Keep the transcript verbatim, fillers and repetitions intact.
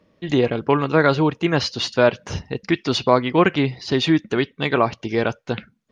Pildi järel polnud väga suurt imestust väärt, et kütusepaagi korgi sai süütevõtmega lahti keerata.